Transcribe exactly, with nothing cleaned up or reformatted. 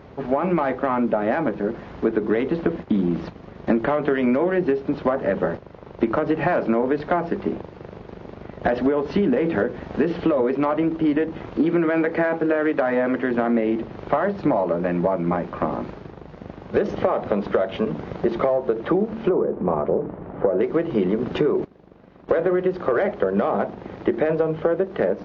one micron diameter with the greatest of ease, encountering no resistance whatever, because it has no viscosity. As we'll see later, this flow is not impeded even when the capillary diameters are made far smaller than one micron. This thought construction is called the two-fluid model for liquid helium two. Whether it is correct or not depends on further tests